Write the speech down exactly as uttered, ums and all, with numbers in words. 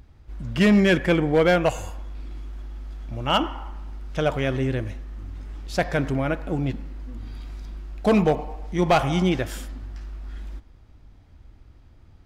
génneel kël bu boobee ndox mu naan ca la ko yàlla yërëme sakkantuma nag aw nit kon boog yu baax yi ñuy def